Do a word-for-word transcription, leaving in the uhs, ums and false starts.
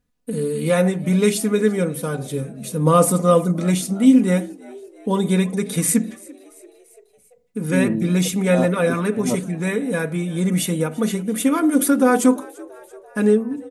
Ee, yani birleştirme demiyorum sadece. İşte mağazadan aldığım birleştirme değil de onu gerektiğinde kesip ve Hmm. birleşim yerlerini ayarlayıp o şekilde yani bir yeni bir şey yapma şeklinde bir şey var mı? Yoksa daha çok hani